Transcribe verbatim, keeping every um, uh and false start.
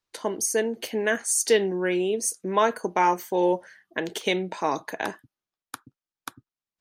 Thompson, Kynaston Reeves, Michael Balfour and Kim Parker.